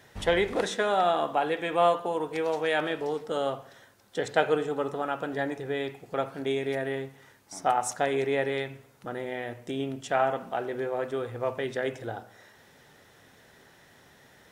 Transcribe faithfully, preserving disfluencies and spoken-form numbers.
चलित वर्ष बाल्य विवाह को रोकवा भाई आम बहुत चेष्टा करूँ। बर्तमान आपन जानी थे कुकड़ाखंडी एरिया रे सास्का एरिया रे माने तीन चार बाल्य विवाह जो हेबापाई जाइथिला